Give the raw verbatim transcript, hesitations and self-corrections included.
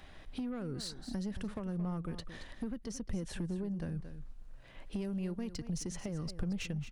He rose, as if to follow Margaret, who had disappeared through the window. He only awaited Missus Hale's permission.